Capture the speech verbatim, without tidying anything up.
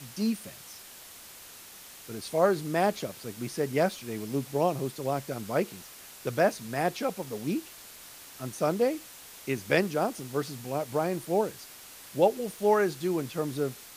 defense. But as far as matchups, like we said yesterday with Luke Braun, host of Locked On Vikings, the best matchup of the week on Sunday is Ben Johnson versus Brian Flores. What will Flores do in terms of